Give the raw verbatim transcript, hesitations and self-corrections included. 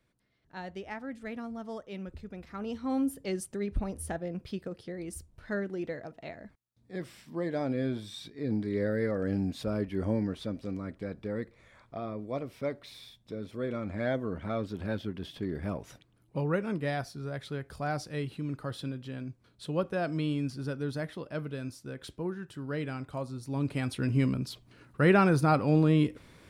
Uh, the average radon level in Macoupin County homes is three point seven picocuries per liter of air. If radon is in the area or inside your home or something like that, Derek, uh, what effects does radon have, or how is it hazardous to your health? Well, radon gas is actually a Class A human carcinogen. So what that means is that there's actual evidence that exposure to radon causes lung cancer in humans. Radon is not only